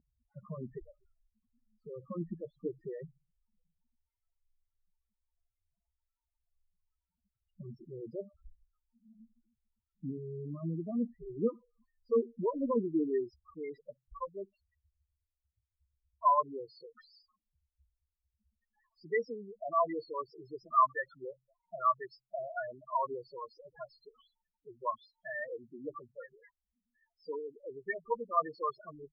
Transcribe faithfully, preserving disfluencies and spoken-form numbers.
a coin figure. So a coin figure script here. So what we're going to do is create a public audio source. So basically, an audio source is just an object with an object, uh, an audio source attached to it, is what uh, we'll be looking for here. So as a public audio source, and we'll